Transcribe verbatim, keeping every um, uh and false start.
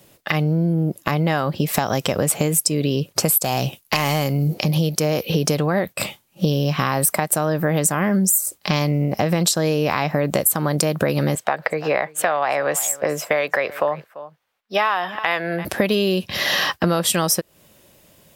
I, I know he felt like it was his duty to stay. And, and he did, he did work. He has cuts all over his arms. And eventually I heard that someone did bring him his bunker gear. So I was, I was very grateful. Yeah, I'm pretty emotional. So